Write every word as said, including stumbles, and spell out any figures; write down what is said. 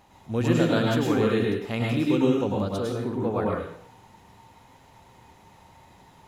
म्हजे नगांचे वळेरेंत हँकली बलून पंपाचो एक कु़डको वाडय.